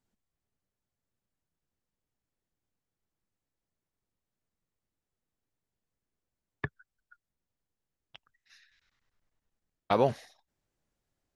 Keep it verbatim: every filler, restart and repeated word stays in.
Ah bon?